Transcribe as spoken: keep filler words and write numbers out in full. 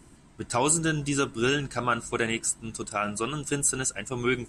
Mit Tausenden dieser Brillen kann man vor der nächsten totalen Sonnenfinsternis ein Vermögen